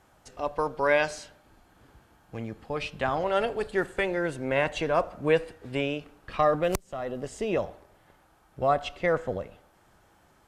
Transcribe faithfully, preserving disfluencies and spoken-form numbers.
Upper brass, when you push down on it with your fingers, match it up with the carbon side of the seal. Watch carefully.